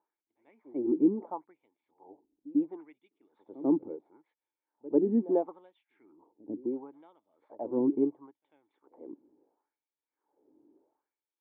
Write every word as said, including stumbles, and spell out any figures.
It may seem incomprehensible, even ridiculous to some persons, but it is nevertheless true that we were none of us ever on intimate terms with him.